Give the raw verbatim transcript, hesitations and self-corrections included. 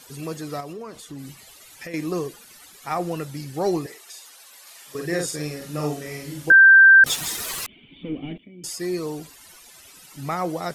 as much as I want to, hey, look, I want to be Rolex. But they're saying, no, man, you so I can't sell my watch